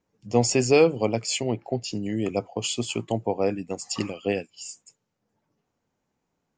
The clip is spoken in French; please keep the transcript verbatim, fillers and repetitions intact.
Dans ses œuvres, l'action est continue et l'approche socio-temporelle est d'un style réaliste.